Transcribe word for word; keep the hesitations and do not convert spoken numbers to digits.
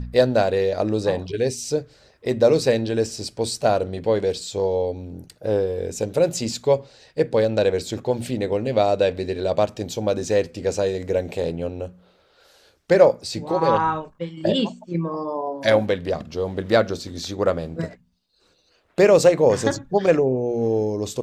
e andare a Los Oh, Angeles e da Los Angeles spostarmi poi verso mh, eh, San Francisco e poi andare verso il confine col Nevada e vedere la parte insomma desertica, sai, del Grand Canyon. Però siccome wow, è, è un bellissimo. bel viaggio, è un bel viaggio sic- sicuramente. Però sai cosa? Siccome lo, lo sto